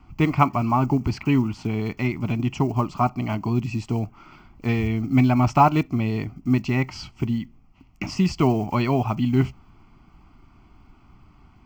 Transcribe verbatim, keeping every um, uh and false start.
den kamp var en meget god beskrivelse af, hvordan de to holds retninger er gået de sidste år. Øh, men lad mig starte lidt med, med Jags, fordi sidste år og i år har vi løft